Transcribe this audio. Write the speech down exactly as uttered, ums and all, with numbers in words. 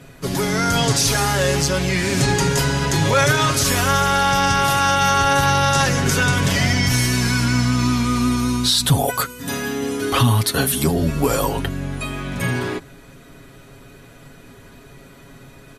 The world shines on you. The world shines on you. Stalk. Part of your world.